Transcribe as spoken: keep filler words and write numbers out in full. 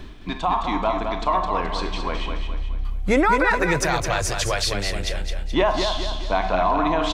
To talk to you about the guitar player situation. You know about the guitar player situation, manager? Yes. In fact, I already have